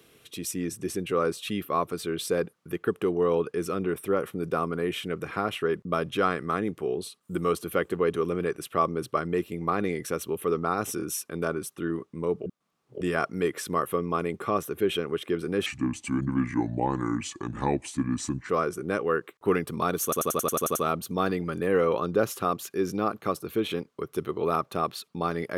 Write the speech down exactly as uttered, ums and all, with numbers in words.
G C's decentralized chief officers said the crypto world is under threat from the domination of the hash rate by giant mining pools. The most effective way to eliminate this problem is by making mining accessible for the masses, and that is through mobile. The app makes smartphone mining cost-efficient, which gives initiatives to individual miners and helps to decentralize the network. According to Midas Labs, mining Monero on desktops is not cost-efficient, with typical laptops mining